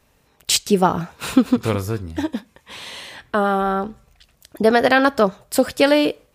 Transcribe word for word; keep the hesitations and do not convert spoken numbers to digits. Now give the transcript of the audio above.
čtivá. To rozhodně. A jdeme teda na to, co chtěli